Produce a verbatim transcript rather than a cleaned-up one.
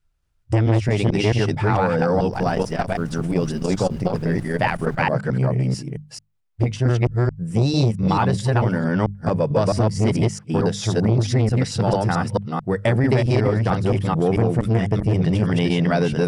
demonstrating the sheer power their localized efforts are wielded like something within the fabric of our communities. Picture the modest owner of a bustling city or the serene streets of a small town where everyday heroes Don Quixote woven from empathy and determination rather than